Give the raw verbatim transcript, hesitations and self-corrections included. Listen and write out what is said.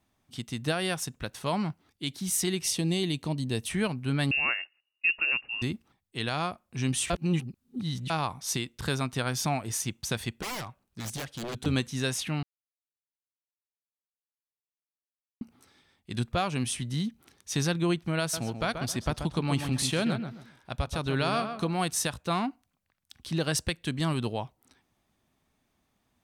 qui était derrière cette plateforme et qui sélectionnait les candidatures de manière... Et là, je me suis tenu... Ah, c'est très intéressant et c'est, ça fait peur de se dire qu'il y a une automatisation. Et d'autre part, je me suis dit, ces algorithmes-là sont opaques, on ne sait pas trop comment ils fonctionnent. À partir de là, comment être certain qu'ils respectent bien le droit ?